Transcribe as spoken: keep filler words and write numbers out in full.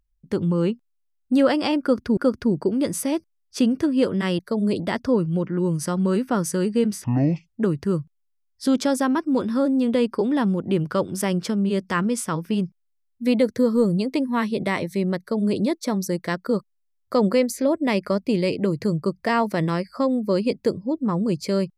tượng mới. Nhiều anh em cược thủ cược thủ cũng nhận xét, chính thương hiệu này công nghệ đã thổi một luồng gió mới vào giới games đổi thưởng. Dù cho ra mắt muộn hơn nhưng đây cũng là một điểm cộng dành cho Mir tám mươi sáu Win. Vì được thừa hưởng những tinh hoa hiện đại về mặt công nghệ nhất trong giới cá cược, cổng game slot này có tỷ lệ đổi thưởng cực cao và nói không với hiện tượng hút máu người chơi.